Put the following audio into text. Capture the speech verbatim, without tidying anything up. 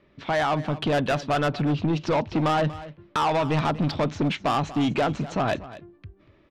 Feierabendverkehr, das war natürlich nicht so optimal, aber wir hatten trotzdem Spaß die ganze Zeit.